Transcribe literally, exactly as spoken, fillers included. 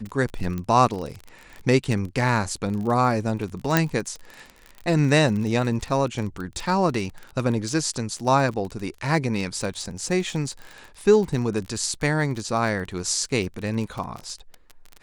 grip him bodily, make him gasp and writhe under the blankets, and then the unintelligent brutality of an existence liable to the agony of such sensations filled him with a despairing desire to escape at any cost.